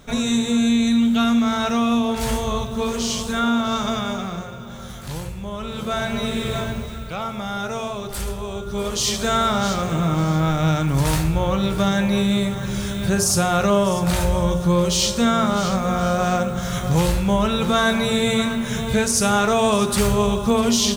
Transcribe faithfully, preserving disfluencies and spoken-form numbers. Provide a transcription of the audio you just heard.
این قمرو کشتن ام البنین قمرو تو کشتن ام البنین پسرامو کشتن ام البنین پسراتو کشتن